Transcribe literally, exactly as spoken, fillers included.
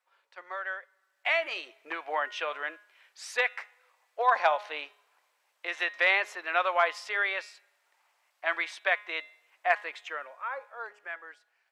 to murder any newborn children, sick or healthy, is advanced in an otherwise serious and respected ethics journal. I urge members